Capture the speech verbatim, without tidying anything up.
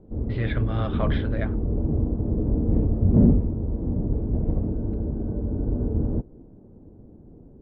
一些什么好吃的呀？